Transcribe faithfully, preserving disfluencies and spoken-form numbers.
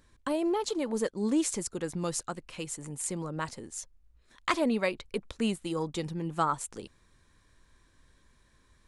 I imagine it was at least as good as most other cases in similar matters. At any rate, it pleased the old gentleman vastly.